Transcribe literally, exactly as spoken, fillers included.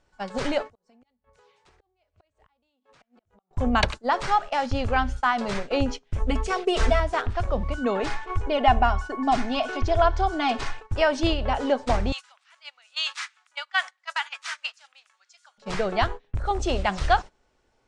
và dữ liệu của doanh nhân. Khuôn mặt, laptop L G Gram Style mười một inch được trang bị đa dạng các cổng kết nối. Để đảm bảo sự mỏng nhẹ cho chiếc laptop này, L G đã lược bỏ đi cổng H D M I. Nếu cần, các bạn hãy trang bị cho mình một chiếc cổng chuyển đổi nhé. Không chỉ đẳng cấp